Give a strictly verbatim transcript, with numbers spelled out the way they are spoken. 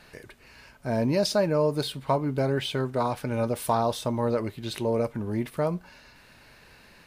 And yes, I know this would probably be better served off in another file somewhere that we could just load up and read from.